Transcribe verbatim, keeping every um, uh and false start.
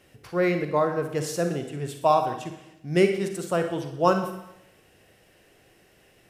pray in the Garden of Gethsemane to his Father to make his disciples one